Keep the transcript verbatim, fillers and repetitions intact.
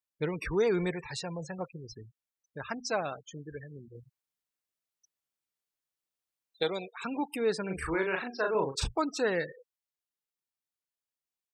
여러분, 교회의 의미를 다시 한번 생각해 보세요. 한자 준비를 했는데, 여러분, 한국 교회에서는 교회를 한자로 첫 번째